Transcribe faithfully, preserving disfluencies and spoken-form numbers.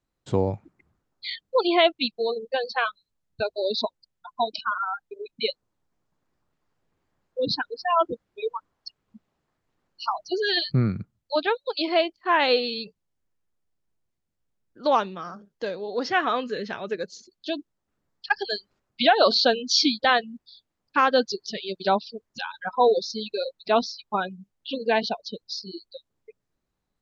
说慕尼黑比柏林更像德国的首都，然后它有一点，我想一下要怎么委婉讲。好，就是嗯，我觉得慕尼黑太乱吗？对，我我现在好像只能想到这个词，就它可能比较有生气，但它的组成也比较复杂。然后我是一个比较喜欢住在小城市的人，